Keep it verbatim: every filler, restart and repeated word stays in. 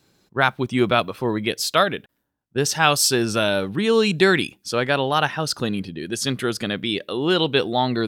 wrap with you about before we get started. This house is uh, really dirty, so I got a lot of house cleaning to do. This intro is going to be a little bit longer